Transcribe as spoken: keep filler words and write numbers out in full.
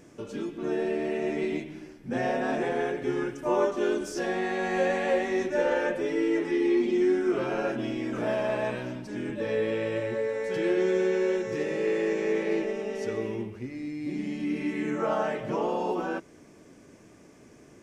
To play, then I heard good fortune say they're dealing you a new hand today, today. So here I go.